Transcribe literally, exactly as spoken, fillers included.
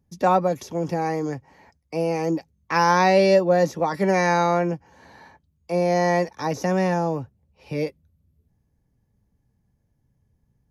Starbucks one time, and I was walking around, and I somehow hit